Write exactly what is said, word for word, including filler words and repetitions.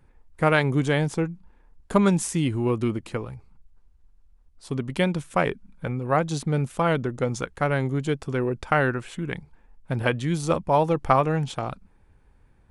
Kara-Nguja answered, "Come and see who will do the killing." So they began to fight, and the Raja's men fired their guns at Kara-Nguja till they were tired of shooting, and had used up all their powder and shot.